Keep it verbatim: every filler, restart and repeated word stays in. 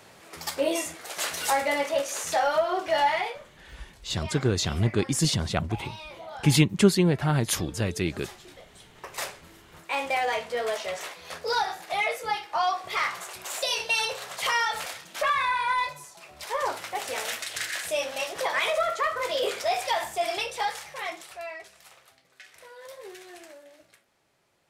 These are gonna taste so good. 想这个想那个，一直想想不停。其实就是因为它还处在这个。And they're like delicious. Look, there's like all packs. Cinnamon toast crunch. Oh, that's yummy. Cinnamon toast. Mine is all chocolatey. Let's go cinnamon toast crunch first.